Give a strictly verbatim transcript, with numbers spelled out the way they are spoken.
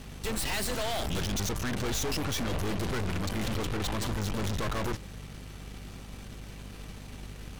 Legends has it all. Legends is a free-to-play social casino played to win, but it must be used as per responsible. Visit legends dot com.